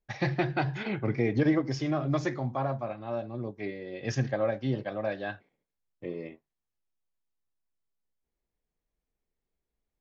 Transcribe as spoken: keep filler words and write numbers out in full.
Porque yo digo que sí, no, no se compara para nada, ¿no? Lo que es el calor aquí y el calor allá. Eh,